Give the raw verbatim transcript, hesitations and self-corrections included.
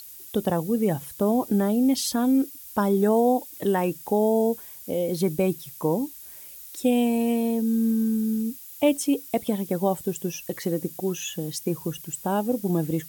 το τραγούδι αυτό να είναι σαν παλιό λαϊκό ε, ζεμπέκικο και ε, έτσι έπιασα κι εγώ αυτούς τους εξαιρετικούς στίχους του Σταύρου που με βρίσκουν